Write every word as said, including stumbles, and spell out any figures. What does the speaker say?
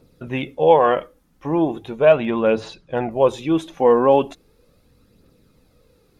The ore proved valueless and was used for road